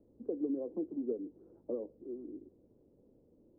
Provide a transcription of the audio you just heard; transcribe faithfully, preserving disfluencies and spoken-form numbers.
toute l'agglomération toulousaine. Alors, euh,